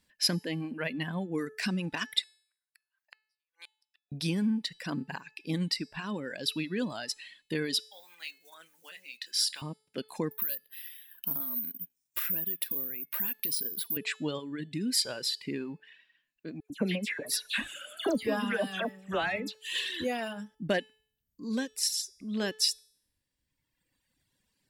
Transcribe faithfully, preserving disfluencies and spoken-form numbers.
something right now we're coming back to. Begin to come back into power as we realize there is only one way to stop the corporate um, predatory practices, which will reduce us to creatures. Yeah, right? Yeah. But let's let's